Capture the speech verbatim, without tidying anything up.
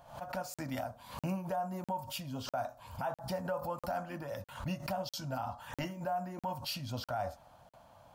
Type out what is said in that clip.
In the name of Jesus Christ. Agenda of untimely death, we cancel now. In the name of Jesus Christ.